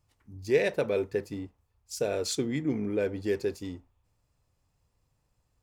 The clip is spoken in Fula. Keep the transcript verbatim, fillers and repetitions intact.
jeetaɓal tati sa sowi ɗum laabi jeetati